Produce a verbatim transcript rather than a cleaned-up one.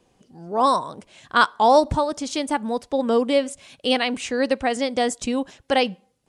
wrong. Uh, all politicians have multiple motives, and I'm sure the president does too, but I